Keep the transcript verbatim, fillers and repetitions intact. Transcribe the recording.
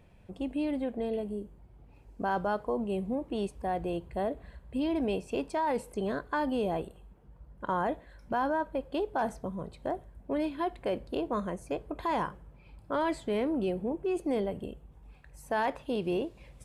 की भीड़ जुटने लगी। बाबा को गेहूं पीसता देखकर भीड़ में से चार स्त्रियां आगे आई और बाबा के पास पहुंचकर उन्हें हट करके वहां से उठाया और स्वयं गेहूं पीसने लगे। साथ ही वे